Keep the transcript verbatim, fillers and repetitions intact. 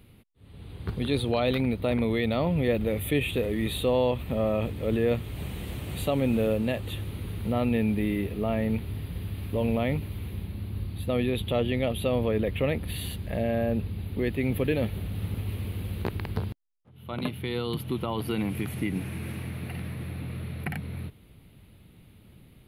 We're just whiling the time away now. We had the fish that we saw uh, earlier, some in the net, none in the line, long line. So now we're just charging up some of our electronics and waiting for dinner. Funny Fails two thousand fifteen.